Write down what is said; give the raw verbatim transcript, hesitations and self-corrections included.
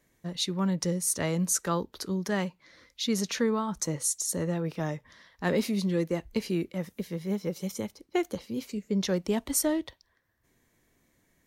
Uh, she wanted to stay and sculpt all day. She's a true artist, so there we go. Um, if you've enjoyed the if you if if if if if if if, if you've enjoyed the episode,